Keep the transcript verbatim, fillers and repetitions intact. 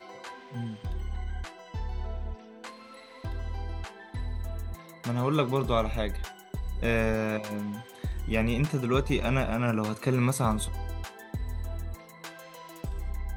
إمم. ما أنا هاقول لك برضه على حاجة، آمم، يعني أنت دلوقتي أنا أنا لو هاتكلم مثلًا عن ص